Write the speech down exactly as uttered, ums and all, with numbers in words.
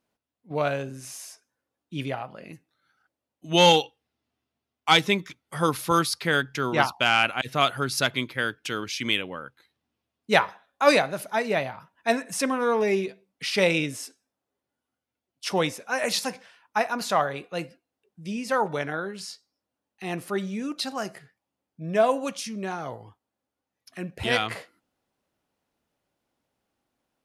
was Evie Oddly. Well, I think her first character was yeah. bad. I thought her second character, she made it work. Yeah. Oh yeah. The, uh, yeah. Yeah. And similarly, Shay's choice. I, it's just like, I, I'm sorry. Like, these are winners. And for you to like know what you know and pick yeah.